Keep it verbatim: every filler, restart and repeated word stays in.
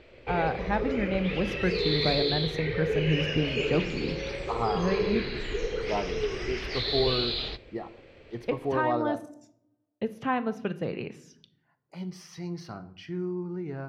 Uh, having your name whispered to you by a menacing person who's being jokey. Uh, right? you... Got it. It's before... Yeah. It's before it's a lot of that. It's timeless, but it's eighties. And sing song, Julia.